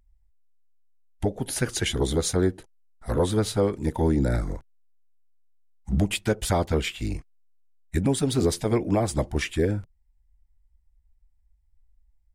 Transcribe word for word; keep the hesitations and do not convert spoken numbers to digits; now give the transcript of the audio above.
Pokud se chceš rozveselit, rozvesel někoho jiného. Buďte přátelští. Jednou jsem se zastavil u nás na poště